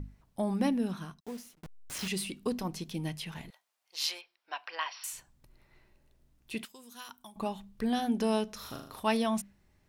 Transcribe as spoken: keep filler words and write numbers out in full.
On m'aimera aussi si je suis authentique et naturelle. J'ai ma place. Tu trouveras encore plein d'autres croyances